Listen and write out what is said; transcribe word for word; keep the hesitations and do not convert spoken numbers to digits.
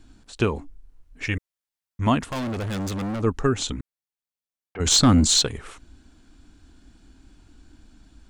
Still, she might fall into the hands of another person. Her son's safe.